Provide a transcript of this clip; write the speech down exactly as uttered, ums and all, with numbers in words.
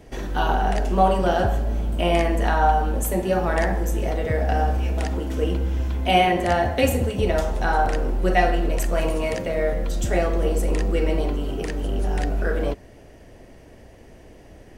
Uh, Moni Love and um, Cynthia Horner, who's the editor of Hip Hop Weekly. And uh, basically, you know, um, without even explaining it, they're trailblazing women in the, in the um, urban